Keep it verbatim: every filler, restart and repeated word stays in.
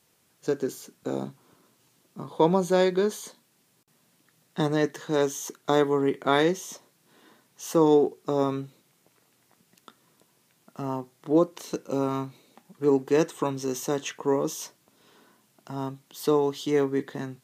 that is uh, homozygous, and it has ivory eyes. So um, uh, what uh, we'll get from the such cross, uh, so here we can